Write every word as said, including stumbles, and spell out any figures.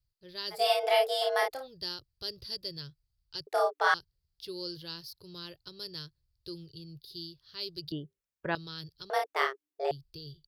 ꯔꯥꯖꯦꯟꯗ꯭ꯔꯒꯤ ꯃꯇꯨꯡꯗ ꯄꯟꯊꯗꯅ ꯑꯇꯣꯞꯄ ꯆꯣꯜ ꯔꯥꯖꯀꯨꯃꯥꯔ ꯑꯃꯅ ꯇꯨꯡ ꯏꯟꯈꯤ ꯍꯥꯏꯕꯒꯤ ꯄ꯭ꯔꯃꯥꯟ ꯑꯃꯠꯇ ꯂꯩꯇꯦ꯫